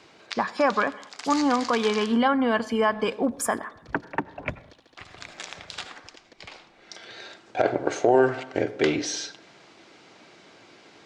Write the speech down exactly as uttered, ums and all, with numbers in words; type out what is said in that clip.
la Hebrew Union College y la Universidad de Uppsala. Pack number four, we have base.